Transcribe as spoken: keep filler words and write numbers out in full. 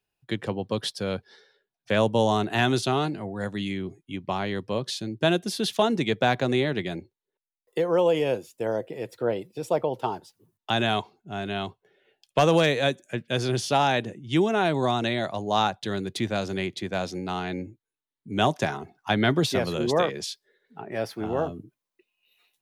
good couple books to available on Amazon or wherever you you buy your books. And Bennett, this is fun to get back on the air again. It really is, Derek. It's great. Just like old times. I know. I know. By the way, I, I, as an aside, you and I were on air a lot during the two thousand eight, two thousand nine meltdown. I remember some yes, of those we days. Uh, yes, we were. Um,